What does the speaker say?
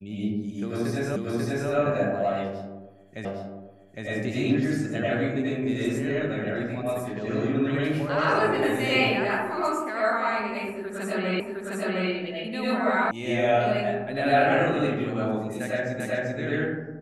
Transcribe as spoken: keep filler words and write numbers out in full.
Y, y entonces, entonces that like, as, as, as dangerous as everything is there, like everything wants to kill you in the rainforest. I was gonna say, that's the most terrifying thing for somebody, for somebody, like, you know where I Yeah, and, and I don't really do well with insects, insects either.